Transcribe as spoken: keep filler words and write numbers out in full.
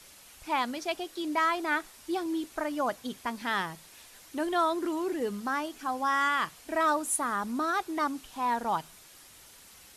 แถมไม่ใช่แค่กินได้นะยังมีประโยชน์อีกต่างหากน้องๆรู้หรือไม่คะว่าเราสามารถนำแครอท